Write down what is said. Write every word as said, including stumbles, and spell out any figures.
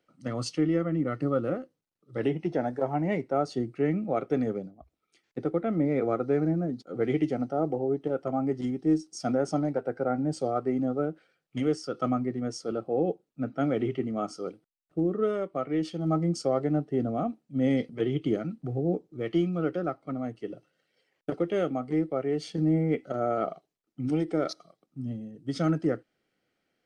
දැන් ඕස්ට්‍රේලියාව වැනි රටවල වැඩිහිටි ජනගහනය ඉතා ශීඝ්‍රයෙන් වර්ධනය වෙනවා. එතකොට මේ වර්ධනය වෙන වැඩිහිටි ජනතාව බොහෝ විට තමන්ගේ ජීවිතයේ සඳහා සමය ගත කරන්නේ ස්වාධීනව නිවෙස් තමන්ගේ නිවෙස්වල හෝ නැත්නම් වැඩිහිටි නිවාසවල. පූර්ව පර්යේෂණ මගින් සොයාගෙන තියෙනවා මේ වැඩිහිටියන් බොහෝ වැටීම් වලට ලක්වනවා කියලා. එතකොට මගේ පර්යේෂණයේ මූලික මේ දිශානතියක්